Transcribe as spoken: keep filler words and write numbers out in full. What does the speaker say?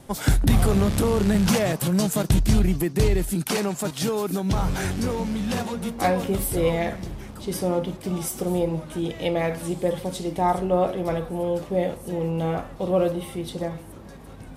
Dicono torna indietro, non farti più rivedere finché non fa giorno, ma non mi levo di te. Anche se ci sono tutti gli strumenti e mezzi per facilitarlo, rimane comunque un, un ruolo difficile.